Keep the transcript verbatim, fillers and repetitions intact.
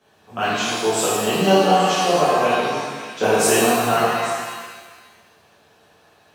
من هیچ فرصت نمیاد دانشگاه و جلسه من هم